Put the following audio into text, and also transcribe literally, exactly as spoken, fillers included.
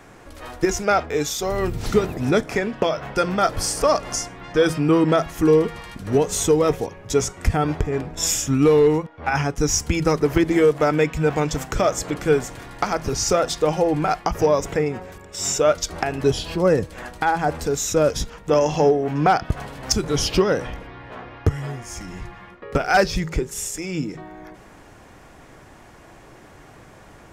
This map is so good looking, but the map sucks. There's no map flow whatsoever, just camping, slow. I had to speed up the video by making a bunch of cuts because I had to search the whole map. I thought I was playing search and destroy. I had to search the whole map to destroy. Crazy. But as you could see,